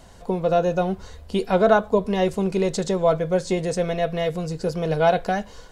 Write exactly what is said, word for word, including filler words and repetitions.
आपको मैं बता देता हूं कि अगर आपको अपने आईफोन के लिए अच्छे अच्छे वॉलपेपर्स चाहिए, जैसे मैंने अपने आईफोन सिक्स एस में लगा रखा है,